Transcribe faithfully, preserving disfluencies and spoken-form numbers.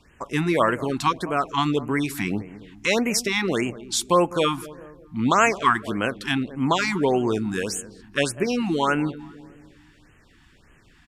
in the article and talked about on the briefing, Andy Stanley spoke of my argument and my role in this as being one